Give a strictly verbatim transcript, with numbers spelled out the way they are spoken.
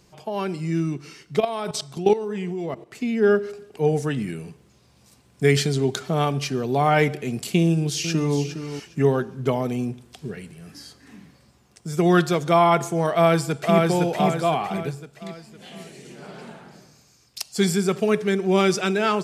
upon you. God's glory will appear over you. Nations will come to your light, and kings to your dawning radiance. This is the words of God for us, the people of God. Since his appointment was announced,